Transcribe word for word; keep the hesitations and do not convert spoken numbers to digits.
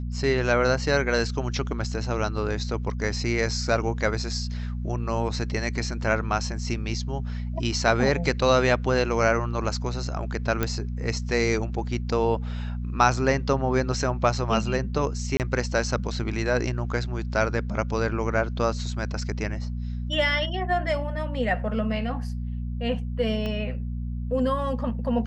Sí, la verdad sí agradezco mucho que me estés hablando de esto porque sí es algo que a veces uno se tiene que centrar más en sí mismo y saber que todavía puede lograr uno las cosas, aunque tal vez esté un poquito más lento, moviéndose a un paso más Sí. lento, siempre está esa posibilidad y nunca es muy tarde para poder lograr todas tus metas que tienes. Y ahí es donde uno, mira, por lo menos, este, uno com- como